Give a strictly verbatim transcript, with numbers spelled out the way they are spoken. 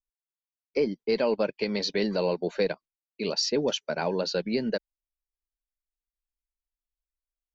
Ell era el barquer més vell de l'Albufera, i les seues paraules havien de...